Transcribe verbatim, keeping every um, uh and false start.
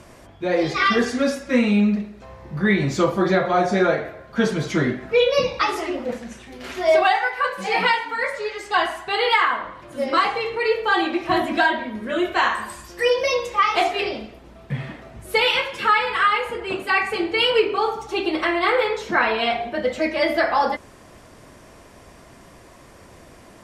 that is Christmas themed green. So for example, I'd say like Christmas tree. Green ice cream Christmas tree. So whatever comes to your head first, you just gotta spit it out. So this might be pretty funny because you gotta be really fast. Screaming ice cream. Say if Ty and I said the exact same thing, we both take an M and M and try it. But the trick is they're all different.